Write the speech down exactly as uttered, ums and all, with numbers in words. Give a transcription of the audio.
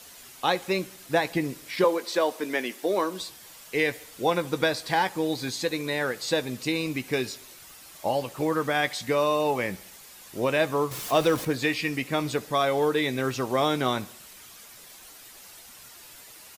I think that can show itself in many forms. If one of the best tackles is sitting there at seventeen because all the quarterbacks go and whatever other position becomes a priority and there's a run on